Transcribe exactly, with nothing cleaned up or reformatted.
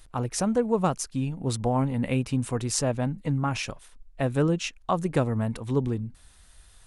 Alexander Głowacki was born in eighteen forty-seven in Maszów, a village of the government of Lublin.